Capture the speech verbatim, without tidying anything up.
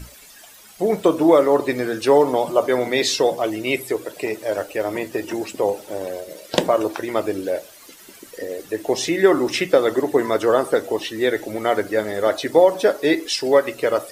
Punto due all'ordine del giorno l'abbiamo messo all'inizio perché era chiaramente giusto eh, farlo prima del, eh, del Consiglio, l'uscita dal gruppo di maggioranza del consigliere comunale Diana Iraci Borgia e sua dichiarazione.